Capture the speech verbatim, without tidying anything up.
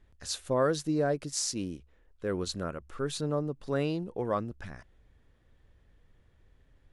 As far as the eye could see, there was not a person on the plain or on the path.